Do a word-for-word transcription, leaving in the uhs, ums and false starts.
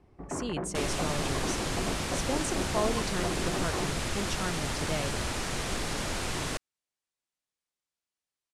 Succeed, say astrologers. Spend some quality time with your partner and charm them today.